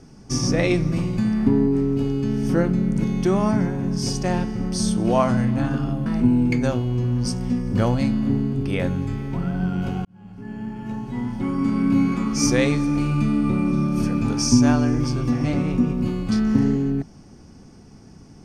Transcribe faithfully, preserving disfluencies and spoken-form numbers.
Save me from the doorsteps worn out by those going in. Save me from the cellars of hate